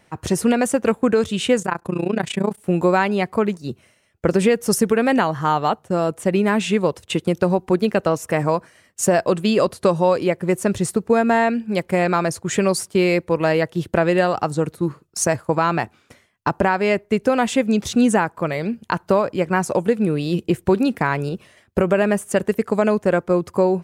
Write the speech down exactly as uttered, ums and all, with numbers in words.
A přesuneme se trochu do říše zákonů našeho fungování jako lidí. Protože co si budeme nalhávat, celý náš život, včetně toho podnikatelského, se odvíjí od toho, jak věcem přistupujeme, jaké máme zkušenosti, podle jakých pravidel a vzorců se chováme. A právě tyto naše vnitřní zákony a to, jak nás ovlivňují i v podnikání, probereme s certifikovanou terapeutkou